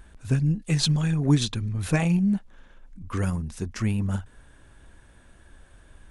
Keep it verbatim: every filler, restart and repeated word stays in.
"Then is my wisdom vain?" groaned the dreamer.